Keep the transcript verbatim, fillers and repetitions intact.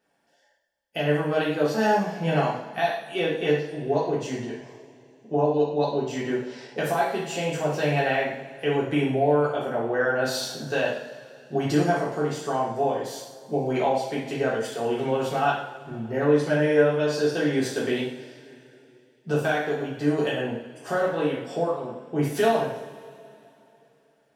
And everybody goes, eh, you know, it, it, what would you do? What, what, what would you do? If I could change one thing in ag, it would be more of an awareness that we do have a pretty strong voice when we all speak together still, even though there's not nearly as many of us as there used to be. The fact that we do an incredibly important, we feel